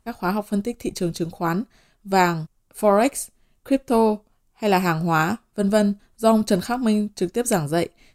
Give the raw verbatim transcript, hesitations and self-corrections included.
các khóa học phân tích thị trường chứng khoán, vàng, Forex, crypto hay là hàng hóa, vân vân do ông Trần Khắc Minh trực tiếp giảng dạy